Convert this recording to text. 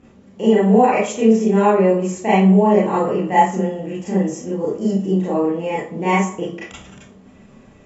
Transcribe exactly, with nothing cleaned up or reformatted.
In a more extreme scenario, we spend more than our investment returns. We will eat into our nest egg.